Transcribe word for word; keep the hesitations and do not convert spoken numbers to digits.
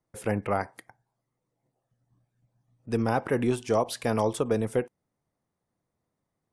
different track. The map reduced jobs can also benefit